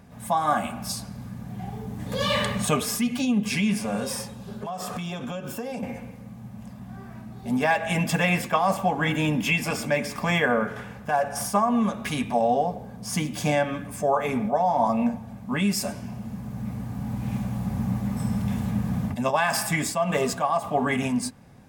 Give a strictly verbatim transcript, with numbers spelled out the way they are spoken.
finds. So seeking Jesus must be a good thing. And yet in today's gospel reading, Jesus makes clear that some people seek him for a wrong reason. In the last two Sundays' gospel readings,